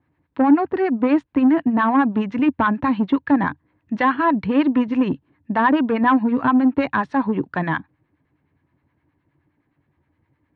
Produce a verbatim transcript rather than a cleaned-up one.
ᱯᱚᱱᱚᱛ ᱨᱮ ᱵᱮᱥ ᱛᱤᱱᱟᱹᱜ ᱱᱟᱣᱟ ᱵᱤᱡᱽᱞᱤ ᱯᱟᱱᱛᱷᱟ ᱦᱤᱡᱩᱜ ᱠᱟᱱᱟ ᱡᱟᱦᱟᱸ ᱰᱷᱮᱨ ᱵᱤᱡᱽᱞᱤ ᱫᱟᱲᱮ ᱵᱮᱱᱟᱣ ᱦᱩᱭᱩᱜᱼᱟ ᱢᱮᱱᱛᱮ ᱟᱥᱟ ᱦᱩᱭᱩᱜ ᱠᱟᱱᱟ ᱾